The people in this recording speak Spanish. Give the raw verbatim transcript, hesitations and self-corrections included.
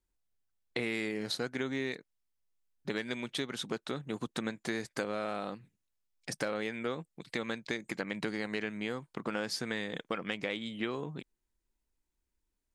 Eh, o sea, creo que depende mucho de presupuesto. Yo justamente estaba, estaba viendo últimamente que también tengo que cambiar el mío, porque una vez se me, bueno, me caí yo